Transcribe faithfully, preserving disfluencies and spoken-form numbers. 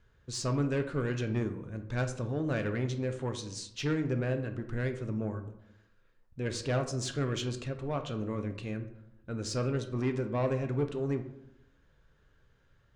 summoned their courage anew, and passed the whole night arranging their forces, cheering the men, and preparing for the morn. Their scouts and skirmishers kept watch on the northern camp, and the Southerners believed that while they had whipped only